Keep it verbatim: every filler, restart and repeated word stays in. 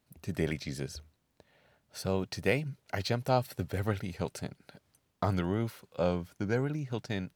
to Daily Jesus. So today I jumped off the Beverly Hilton on the roof of the Beverly Hilton